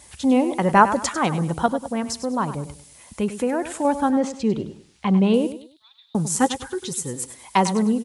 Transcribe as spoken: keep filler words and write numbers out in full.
Afternoon, at about the time when the public lamps were lighted, they fared forth on this duty, and made such purchases as were needed